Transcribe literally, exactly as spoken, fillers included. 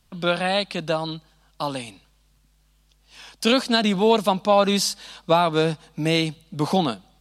bereiken dan alleen. Terug naar die woorden van Paulus waar we mee begonnen.